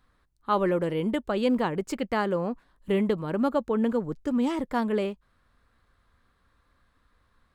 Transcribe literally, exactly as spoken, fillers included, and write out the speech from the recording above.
அவளோட ரெண்டு பையன்க அடிச்சுக்கிட்டாலும், ரெண்டு மருமக பொண்ணுங்க ஒத்துமையா இருக்காங்களே...